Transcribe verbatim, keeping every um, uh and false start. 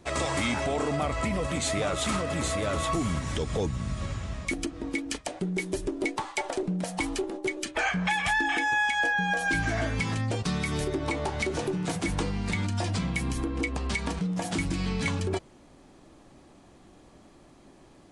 Y por Martí Noticias y Noticias punto com.